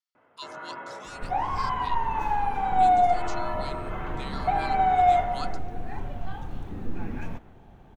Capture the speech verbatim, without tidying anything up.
of what could happen in the future when they are when they want